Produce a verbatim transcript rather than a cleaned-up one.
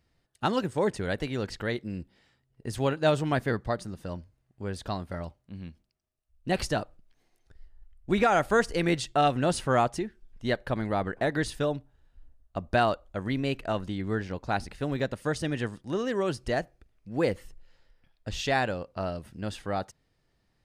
I'm looking forward to it. I think he looks great, and it's what that was one of my favorite parts of the film was Colin Farrell. Mm-hmm. Next up, we got our first image of Nosferatu, the upcoming Robert Eggers film about a remake of the original classic film. We got the first image of Lily Rose Death with a shadow of Nosferatu.